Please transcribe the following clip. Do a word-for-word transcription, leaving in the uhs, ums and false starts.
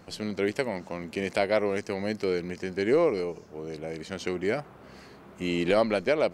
Hacer una entrevista con, con quien está a cargo en este momento del Ministerio del Interior o, o de la División de Seguridad y le van a plantear la